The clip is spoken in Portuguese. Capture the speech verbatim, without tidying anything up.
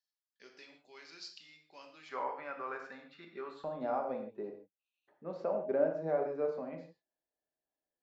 Eu tenho coisas que quando jovem adolescente eu sonhava em ter. Não são grandes realizações,